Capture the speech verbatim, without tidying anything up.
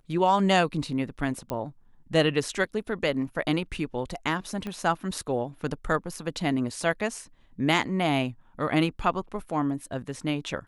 You all know, continued the principal, that it is strictly forbidden for any pupil to absent herself from school for the purpose of attending a circus, matinee, or any public performance of this nature.